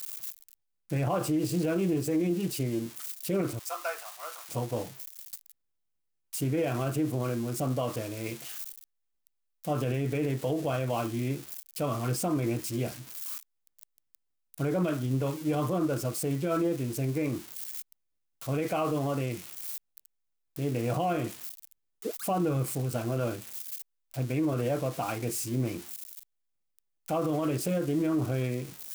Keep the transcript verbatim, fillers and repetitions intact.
誒，好奇欣賞你哋聲音之前，請我哋重新低頭，我哋同禱告。慈悲人啊，天父，我哋滿心多謝你，多謝你俾你寶貴嘅話語作為我哋生命嘅指引。我哋今日研讀約翰福音第十四章呢一段聖經，求你教導我哋，你離開返到去父神嗰度，係俾我哋一個大嘅使命，教導我哋識得點樣去